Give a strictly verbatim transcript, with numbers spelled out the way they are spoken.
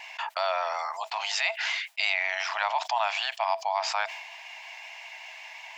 euh, autorisé. Et je voulais avoir ton avis par rapport à ça.